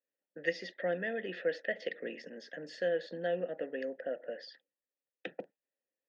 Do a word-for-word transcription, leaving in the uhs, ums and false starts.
This is primarily for aesthetic reasons and serves no other real purpose.